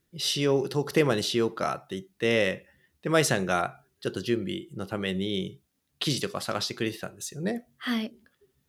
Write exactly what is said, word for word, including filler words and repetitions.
しよう、トークテーマにしようかって言って、で、舞さんがちょっと準備のために記事とかを探してくれてたんですよね。はい。